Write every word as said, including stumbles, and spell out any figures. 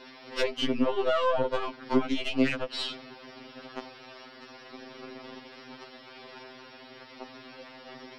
Did you know now about fruit eating habits?